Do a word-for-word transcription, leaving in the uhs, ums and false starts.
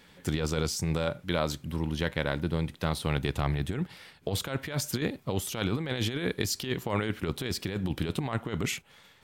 Yaz arasında birazcık durulacak herhalde döndükten sonra diye tahmin ediyorum. Oscar Piastri, Avustralyalı menajeri, eski Formula bir pilotu, eski Red Bull pilotu Mark Webber.